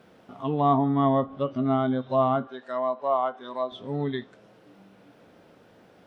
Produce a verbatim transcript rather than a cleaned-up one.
اللهم وفقنا لطاعتك وطاعة رسولك